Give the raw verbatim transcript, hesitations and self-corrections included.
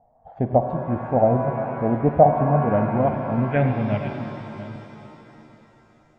fait partie du Forez, dans le département de la Loire en Auvergne-Rhône-Alpes.